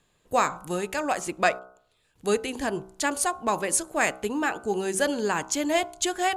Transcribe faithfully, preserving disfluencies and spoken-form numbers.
quả với các loại dịch bệnh. Với tinh thần chăm sóc bảo vệ sức khỏe tính mạng của người dân là trên hết, trước hết,